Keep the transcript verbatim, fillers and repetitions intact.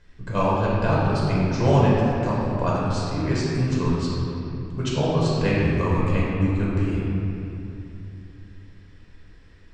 The girl had doubtless been drawn into the couple by the mysterious influence which almost daily overcame weaker being.